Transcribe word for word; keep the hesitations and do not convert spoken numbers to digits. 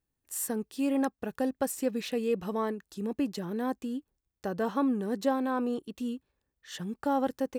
सङ्कीर्णप्रकल्पस्य विषये भवान् किमपि जानाति तदहं न जानामि इति शङ्का वर्तते।